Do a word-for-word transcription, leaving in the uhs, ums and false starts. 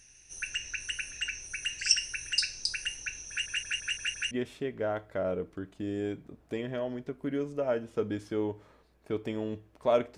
Queria chegar, cara, porque eu tenho realmente muita curiosidade de saber se eu, se eu tenho um... Claro que